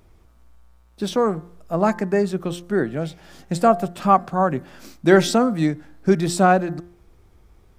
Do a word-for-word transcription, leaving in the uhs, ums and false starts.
Just sort of a lackadaisical spirit. You know, it's, it's not the top priority. There are some of you who decided